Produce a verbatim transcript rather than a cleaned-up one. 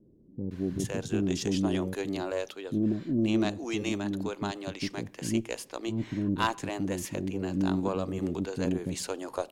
szerződés, és nagyon könnyen lehet, hogy a német, új német kormánnyal is megteszik ezt, ami átrendezheti netán valami mód az erőviszonyokat.